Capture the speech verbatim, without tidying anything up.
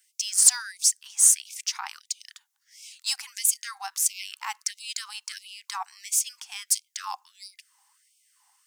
deserves a safe childhood. You can visit their website at w w w dot missing kids dot org.